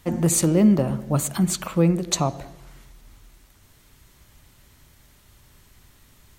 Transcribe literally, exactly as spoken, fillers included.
The cylinder was unscrewing the top.